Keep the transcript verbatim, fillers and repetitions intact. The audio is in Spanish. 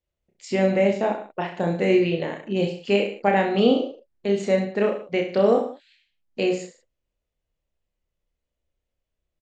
de esa bastante divina. Y es que para mí el centro de todo es